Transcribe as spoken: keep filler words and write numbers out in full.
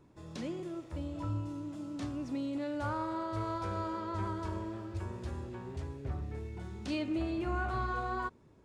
Little things mean a lot. Give me your arms.